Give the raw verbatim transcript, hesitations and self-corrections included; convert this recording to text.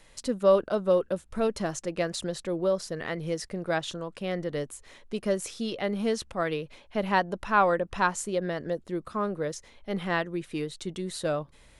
to vote a vote of protest against Mister Wilson and his congressional candidates because he and his party had had the power to pass the amendment through Congress and had refused to do so.